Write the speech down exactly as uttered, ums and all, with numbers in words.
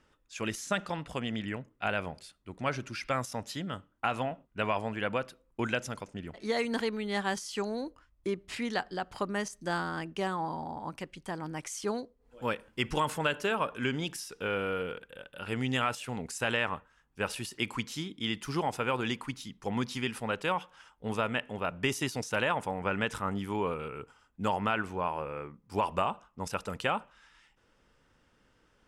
sur les cinquante premiers millions à la vente. Donc moi, je ne touche pas un centime avant d'avoir vendu la boîte au-delà de cinquante millions. Il y a une rémunération et puis la, la promesse d'un gain en, en capital en action. Ouais. Et pour un fondateur, le mix euh, rémunération, donc salaire versus equity, il est toujours en faveur de l'equity. Pour motiver le fondateur, on va, met, on va baisser son salaire, enfin on va le mettre à un niveau euh, normal, voire, euh, voire bas dans certains cas.